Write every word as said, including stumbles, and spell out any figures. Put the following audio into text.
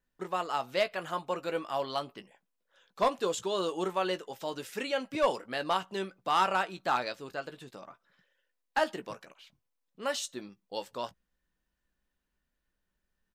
Úrval af vegan hamborgurum á landinu. Komdu og skoðuðu úrvalið og fáðu frían bjór með matnum bara í dag ef þú ert eldri en tuttugu ára. Eldri borgarar. Næstum of gott.